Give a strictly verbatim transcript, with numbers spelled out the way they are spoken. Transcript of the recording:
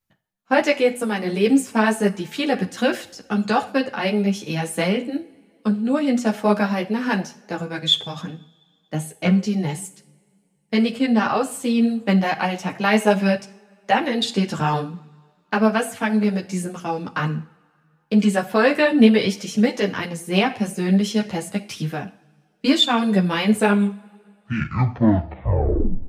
Heute geht es um eine Lebensphase, die viele betrifft und doch wird eigentlich eher selten und nur hinter vorgehaltener Hand darüber gesprochen. Das Empty Nest. Wenn die Kinder ausziehen, wenn der Alltag leiser wird, dann entsteht Raum. Aber was fangen wir mit diesem Raum an? In dieser Folge nehme ich dich mit in eine sehr persönliche Perspektive. Wir schauen gemeinsam